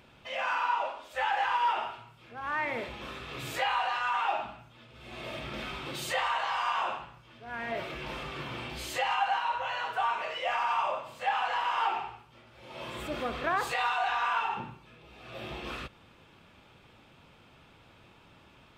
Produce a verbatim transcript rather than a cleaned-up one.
Yo! Shut up! Right. Shut up! Shut up! Right. Shut up when I'm talking to you! Shut up! Super crack. Shut up!